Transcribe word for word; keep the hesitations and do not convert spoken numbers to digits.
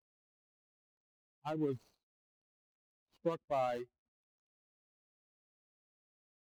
I was struck by